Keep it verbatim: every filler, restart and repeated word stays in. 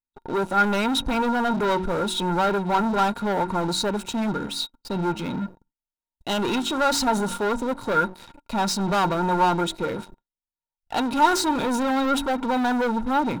with our names painted on a doorpost in right of one black hole called a set of chambers, said Eugene. And each of us has the fourth of a clerk, Qasim Baba, in the robber's cave. And Qasim is the only respectable member of the party.